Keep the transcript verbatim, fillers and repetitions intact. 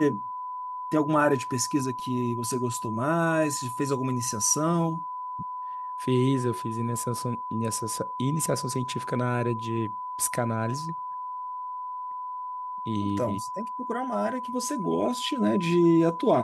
tem alguma área de pesquisa que você gostou mais? Fez alguma iniciação? Fiz, eu fiz iniciação, iniciação, iniciação científica na área de psicanálise Então, e você tem que procurar uma área que você goste, né, de atuar.